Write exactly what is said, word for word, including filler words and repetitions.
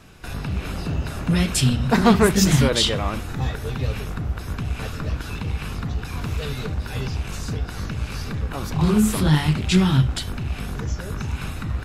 Red team leads the just match. To get on. That was awesome. Blue flag dropped.